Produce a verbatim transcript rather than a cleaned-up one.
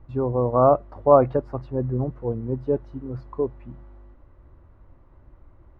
mesurera trois à quatre centimètres de long pour une médiatinoscopie.